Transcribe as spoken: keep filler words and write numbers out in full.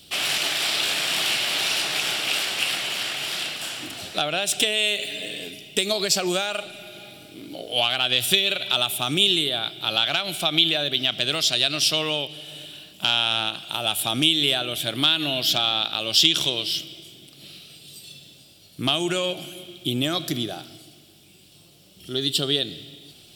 La verdad es que tengo que saludar o agradecer a la familia, a la gran familia de Peñapedrosa, ya no solo a, a la familia, a los hermanos, a, a los hijos, Mauro y Neócrida, lo he dicho bien,